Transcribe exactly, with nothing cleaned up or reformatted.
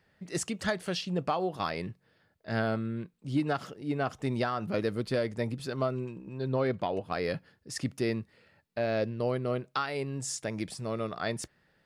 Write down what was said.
Es gibt halt verschiedene Baureihen. Ähm, je nach, je nach den Jahren, weil der wird ja, dann gibt es immer eine neue Baureihe. Es gibt den äh, neun neun eins, dann gibt es neun neun eins